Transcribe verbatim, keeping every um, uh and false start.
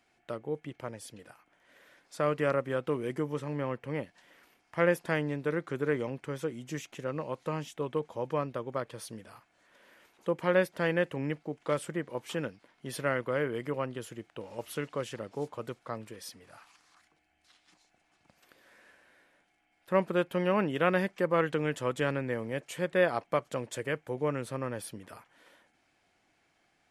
다고 비판했습니다. 사우디아라비아도 외교부 성명을 통해 팔레스타인인들을 그들의 영토에서 이주시키려는 어떠한 시도도 거부한다고 밝혔습니다. 또 팔레스타인의 독립국가 수립 없이는 이스라엘과의 외교관계 수립도 없을 것이라고 거듭 강조했습니다. 트럼프 대통령은 이란의 핵 개발 등을 저지하는 내용의 최대 압박 정책에 복원을 선언했습니다.